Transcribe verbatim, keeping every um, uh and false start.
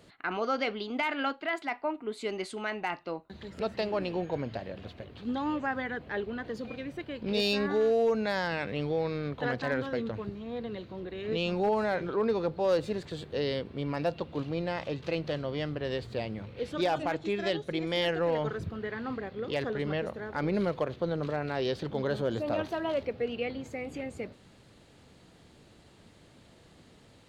a modo de blindarlo tras la conclusión de su mandato. No tengo ningún comentario al respecto. ¿No va a haber alguna atención? Porque dice que... que ninguna, ningún comentario al respecto. De imponer en el Congreso. Ninguna, lo único que puedo decir es que eh, mi mandato culmina el treinta de noviembre de este año. Y a partir del primero... ¿Le corresponderá nombrarlo? Y al primero... A mí no me corresponde nombrar a nadie, es el Congreso del Estado. Señor, se habla de que pediría licencia en septiembre.